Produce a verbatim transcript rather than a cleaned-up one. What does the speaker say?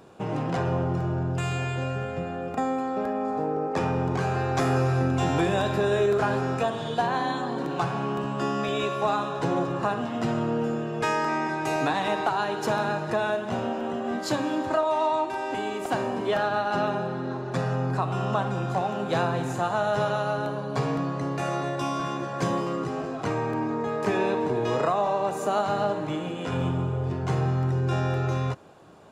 เมื่อเคยรักกันแล้วมันมีความผูกพันแม้ตายจากกันฉันพร้อมที่สัญญาคำมั่นของยายสาคือผู้รอสามี